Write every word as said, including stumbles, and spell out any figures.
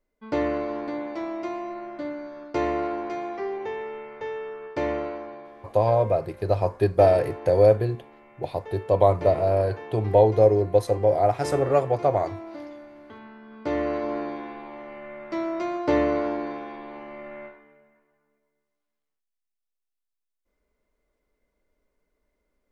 قطعها. بعد كده حطيت بقى التوابل، وحطيت طبعا بقى التوم باودر والبصل باودر على حسب الرغبة طبعا.